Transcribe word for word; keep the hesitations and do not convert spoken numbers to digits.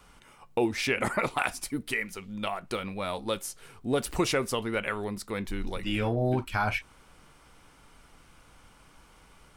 oh shit, our last two games have not done well. Let's let's push out something that everyone's going to like. The old cash.